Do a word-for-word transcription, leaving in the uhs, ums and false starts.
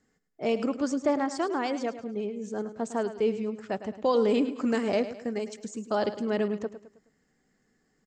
é, grupos internacionais japoneses. Ano passado teve um que foi até polêmico na época, né? Tipo assim, falaram que não era muita